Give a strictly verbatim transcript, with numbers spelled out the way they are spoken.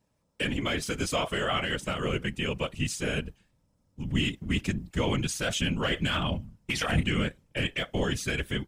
and he might have said this off air, on air, it's not really a big deal, but he said we we could go into session right now. He's right. And do it. And, or he said if it